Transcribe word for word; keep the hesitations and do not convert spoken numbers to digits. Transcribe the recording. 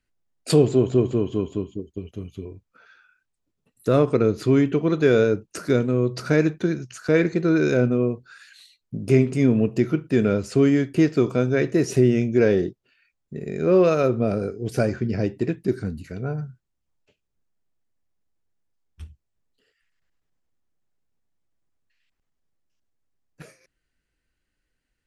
そうそうそうそうそうそうそうそうそうそう。だからそういうところではつくあの使えると、使えるけど、あの現金を持っていくっていうのは、そういうケースを考えてせんえんぐらいは、まあ、お財布に入ってるっていう感じかな。